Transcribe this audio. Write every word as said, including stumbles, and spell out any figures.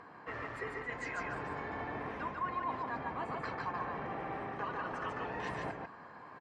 全然違う。どこにも負担がまずかからない。だから使ったんです。